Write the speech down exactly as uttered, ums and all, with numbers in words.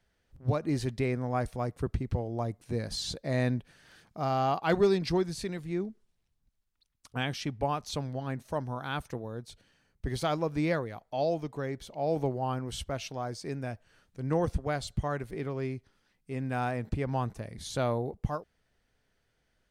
what is a day in the life like for people like this. And uh, I really enjoyed this interview. I actually bought some wine from her afterwards because I love the area. All the grapes, all the wine was specialized in the, the northwest part of Italy in uh, in Piemonte. So part